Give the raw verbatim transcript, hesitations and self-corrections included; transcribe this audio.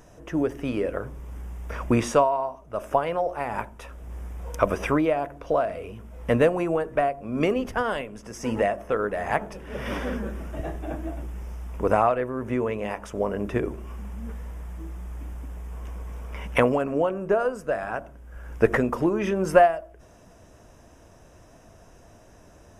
to a theater. We saw the final act of a three-act play, and then we went back many times to see that third act without ever reviewing acts one and two. And when one does that, the conclusions that